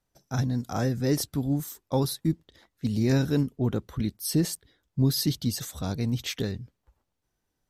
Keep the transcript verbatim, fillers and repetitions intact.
einen All-Wels-Beruf ausübt, wie Lehrerin oder Polizist, muss sich diese Frage nicht stellen.